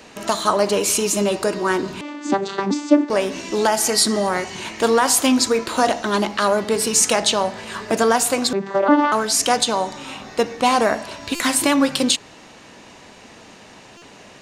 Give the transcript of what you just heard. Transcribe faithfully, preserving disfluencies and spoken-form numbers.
The holiday season a good one. Sometimes simply less is more. The less things we put on our busy schedule, or the less things we put on our schedule, the better, because then we can